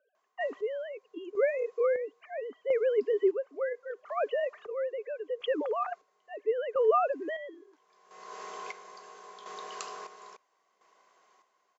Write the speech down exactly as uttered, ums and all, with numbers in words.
I feel like either or trying to stay really busy with work or projects, or they go to the gym a lot. I feel like a lot of men.